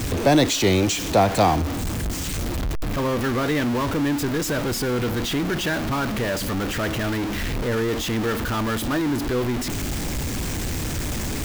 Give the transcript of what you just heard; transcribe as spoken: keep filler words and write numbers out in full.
ben exchange dot com. Hello, everybody, and welcome into this episode of the Chamber Chat podcast from the Tri-County Area Chamber of Commerce. My name is Bill V T.